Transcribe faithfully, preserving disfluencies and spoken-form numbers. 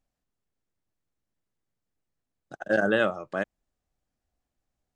Dale, dale, baja pa'